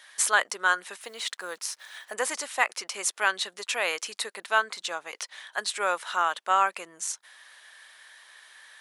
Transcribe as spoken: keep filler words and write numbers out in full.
slight demand for finished goods, and as it affected his branch of the trade he took advantage of it and drove hard bargains.